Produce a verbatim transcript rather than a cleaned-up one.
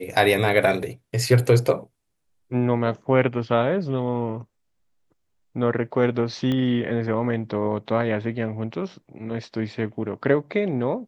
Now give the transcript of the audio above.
Ariana Grande. ¿Es cierto esto? No me acuerdo, ¿sabes? No, no recuerdo si en ese momento todavía seguían juntos. No estoy seguro. Creo que no,